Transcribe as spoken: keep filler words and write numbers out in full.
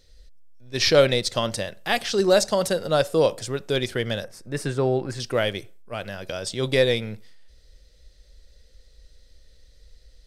the show needs content. Actually, less content than I thought, because we're at thirty-three minutes. This is all, this is gravy right now, guys. You're getting